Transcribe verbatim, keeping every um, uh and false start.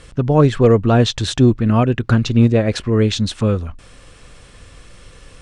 The boys were obliged to stoop in order to continue their explorations further.